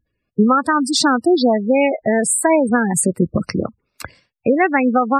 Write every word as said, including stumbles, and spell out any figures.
Il m'a entendu chanter, j'avais euh, seize ans à cette époque-là. Et là, ben, il va voir